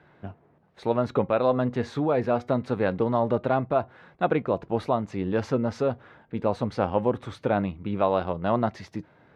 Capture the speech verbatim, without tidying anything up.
V slovenskom parlamente sú aj zástancovia Donalda Trumpa, napríklad poslanci el es en es. Pýtal som sa hovorcu strany bývalého neonacistického